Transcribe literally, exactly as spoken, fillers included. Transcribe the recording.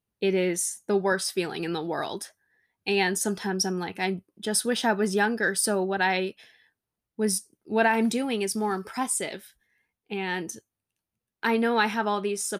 it is the worst feeling in the world. And sometimes I'm like, I just wish I was younger, so what I was what I'm doing is more impressive. And I know I have all these